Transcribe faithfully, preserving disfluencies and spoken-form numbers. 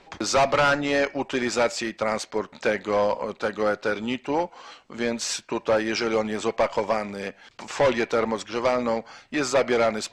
zabranie utylizacji i transport tego, tego eternitu, więc tutaj jeżeli on jest opakowany w folię termozgrzewalną, jest zabierany z